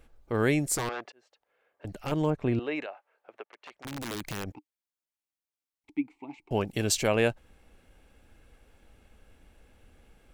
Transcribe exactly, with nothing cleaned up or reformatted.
marine scientist, and unlikely leader of the Protect Ningaloo campaign. Big flashpoint in Australia.